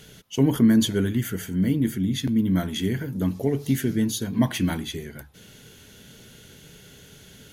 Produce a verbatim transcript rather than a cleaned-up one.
Sommige mensen willen liever vermeende verliezen minimaliseren dan collectieve winsten maximaliseren.